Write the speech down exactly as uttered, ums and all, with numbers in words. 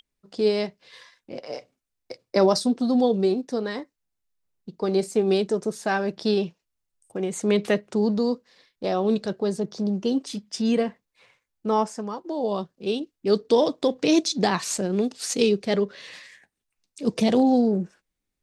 Porque é é é o assunto do momento, né, e conhecimento tu sabe que conhecimento é tudo, é a única coisa que ninguém te tira. Nossa, é uma boa, hein. Eu tô tô perdidaça, não sei, eu quero eu quero